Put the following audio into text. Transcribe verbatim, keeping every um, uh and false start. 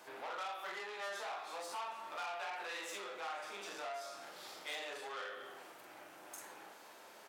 What about forgiving ourselves? Let's talk about that today and see what God teaches us in His Word.